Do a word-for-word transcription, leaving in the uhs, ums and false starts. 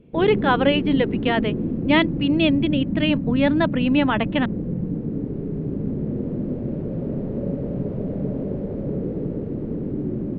ഒരു കവറേജും ലഭിക്കാതെ ഞാൻ പിന്നെ എന്തിന് ഇത്രയും ഉയർന്ന പ്രീമിയം അടയ്ക്കണം?